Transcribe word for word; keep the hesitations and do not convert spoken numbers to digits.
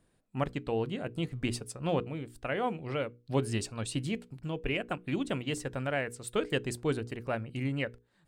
маркетологи от них бесятся. Ну вот мы втроем уже вот здесь оно сидит, но при этом людям, если это нравится, стоит ли это использовать в рекламе или нет.